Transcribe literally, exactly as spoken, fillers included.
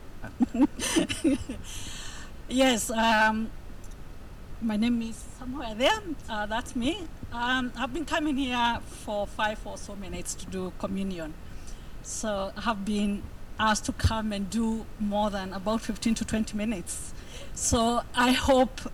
Yes, um, my name is somewhere there. Uh, that's me. Um, I've been coming here for five or so minutes to do communion. So I have been asked to come and do more than about fifteen to twenty minutes. So I hope